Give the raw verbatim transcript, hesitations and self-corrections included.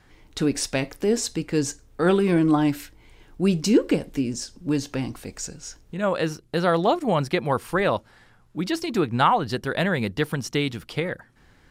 to expect this, because earlier in life, we do get these whiz-bang fixes. You know, as as our loved ones get more frail, we just need to acknowledge that they're entering a different stage of care.